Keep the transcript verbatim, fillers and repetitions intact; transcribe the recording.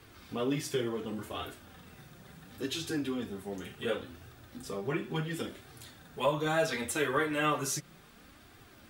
My least favorite, number five. It just didn't do anything for me. Yep. So what do you, what do you think? Well, guys, I can tell you right now, this is